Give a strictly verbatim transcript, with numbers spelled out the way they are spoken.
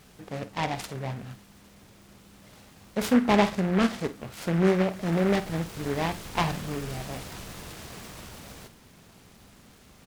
que ahora se llama. Es un paraje mágico, sumido en una tranquilidad arrulladora.